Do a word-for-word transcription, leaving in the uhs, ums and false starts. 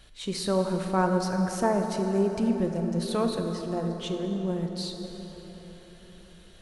She saw her father's anxiety lay deeper than the source of his letter-chilling words.